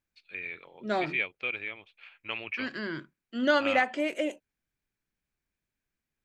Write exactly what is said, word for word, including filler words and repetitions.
Eh, o, sí, sí, No. autores, digamos. No mucho. Mm, mm. No, Ah, mira que eh,